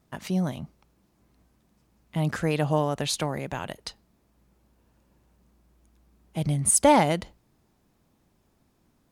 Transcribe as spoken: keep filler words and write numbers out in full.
that feeling and create a whole other story about it. And instead,